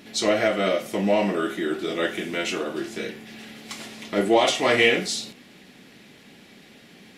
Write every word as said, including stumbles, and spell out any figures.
So I have a thermometer here that I can measure everything. I've washed my hands.